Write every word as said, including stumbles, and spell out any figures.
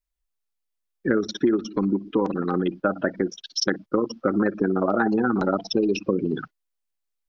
Els fils conductors en la meitat d'aquests sectors permeten a l'aranya amagar-se i escodrinyar.